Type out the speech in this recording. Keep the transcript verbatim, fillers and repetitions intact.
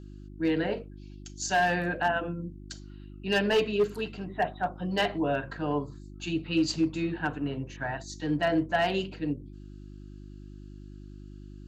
really. So, um, you know, maybe if we can set up a network of G Ps who do have an interest, and then they can